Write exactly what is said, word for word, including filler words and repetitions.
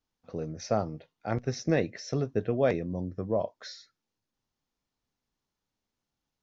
In the sand, and the snake slithered away among the rocks.